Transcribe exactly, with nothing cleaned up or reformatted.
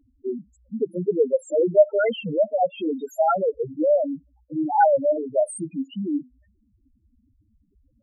to think of it as a slave declaration. We have to actually define it again in the I N A, that C P T.